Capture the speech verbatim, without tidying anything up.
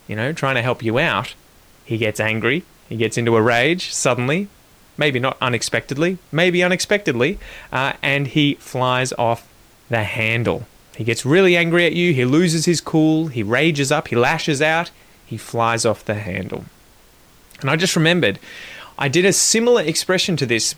you know, trying to help you out, he gets angry, he gets into a rage suddenly, maybe not unexpectedly, maybe unexpectedly, uh, and he flies off the handle. He gets really angry at you, he loses his cool, he rages up, he lashes out, he flies off the handle. And I just remembered, I did a similar expression to this